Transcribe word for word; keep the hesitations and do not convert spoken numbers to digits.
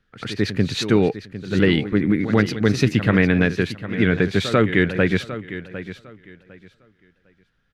this can distort the league. We, we, when when City come in and they're just, you know, they're just so good, they just.